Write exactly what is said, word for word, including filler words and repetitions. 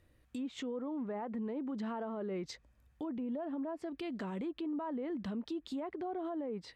ई showroom वैध नहि बुझा रहल अछि। ओ डीलर हमरा सबके गाड़ी किनबा लेल धमकी किएक दऽ रहल अछि?